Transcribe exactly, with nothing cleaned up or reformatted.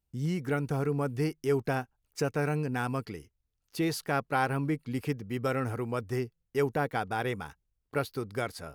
यी ग्रन्थहरूमध्ये एउटा, चतरङ्ग नामकले चेसका प्रारम्भिक लिखित विवरणहरूमध्ये एउटाका बारेमा प्रस्तुत गर्छ।